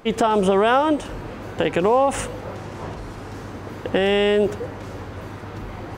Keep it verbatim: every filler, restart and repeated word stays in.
Three times around, take it off, and